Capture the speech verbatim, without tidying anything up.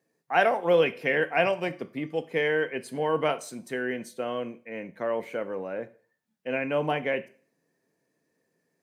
I don't really care. I don't think the people care. It's more about Centurion Stone and Karl Chevrolet. And I know my guy